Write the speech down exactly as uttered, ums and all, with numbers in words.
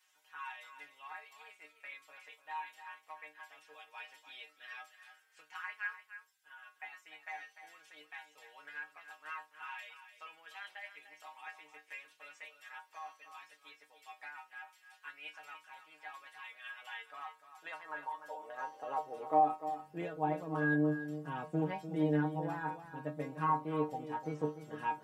ถ่ายหนึ่งร้อยยี่สิบเฟรมเปอร์เซกได้นะครับก็เป็นอัตราส่วน widescreen นะครับสุดท้ายครับแปดสี่แปดคูณสี่แปดศูนย์นะครับก็สามารถถ่ายสโลโมชั่นได้ถึงสองร้อยสี่สิบเฟรมเปอร์เซกนะครับก็เป็น widescreen สิบหกต่อเก้านะครับอันนี้สำหรับใครที่จะเอาไปถ่ายงานอะไรก็เลือกให้มันเหมาะสมนะครับสำหรับผมก็เลือกไว้ประมาณ Full เอช ดี นะครับเพราะว่ามันจะเป็นภาพที่คมชัดที่สุดนะครับ